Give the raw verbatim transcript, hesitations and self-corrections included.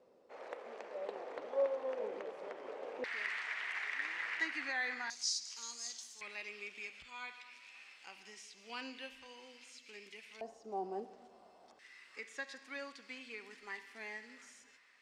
Thank you very much, Ahmed, for letting me be a part of this wonderful, splendiferous moment. It's such a thrill to be here with my friends